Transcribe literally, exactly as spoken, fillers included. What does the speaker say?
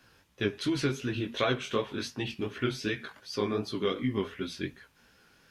Der zusätzliche Treibstoff ist nicht nur flüssig, sondern sogar überflüssig.